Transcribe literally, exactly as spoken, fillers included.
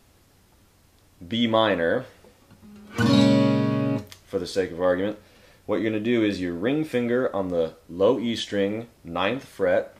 B minor, for the sake of argument, what you're going to do is your ring finger on the low E string, ninth fret,